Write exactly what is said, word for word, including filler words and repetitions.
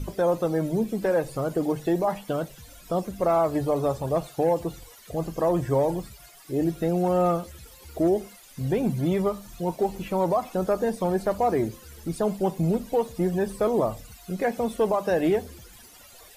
tela também muito interessante, eu gostei bastante, tanto para a visualização das fotos quanto para os jogos. Ele tem uma cor bem viva, uma cor que chama bastante a atenção nesse aparelho. Isso é um ponto muito positivo nesse celular. Em questão de sua bateria,